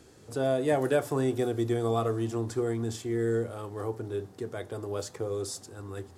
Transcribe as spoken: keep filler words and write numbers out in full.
Uh, yeah, we're definitely going to be doing a lot of regional touring this year. Um, we're hoping to get back down the West Coast, and like